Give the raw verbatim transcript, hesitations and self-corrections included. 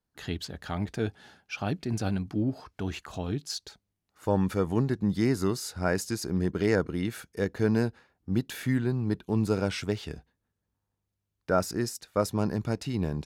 Krebserkrankte, schreibt in seinem Buch Durchkreuzt: Vom verwundeten Jesus heißt es im Hebräerbrief, er könne mitfühlen mit unserer Schwäche. Das ist, was man Empathie nennt.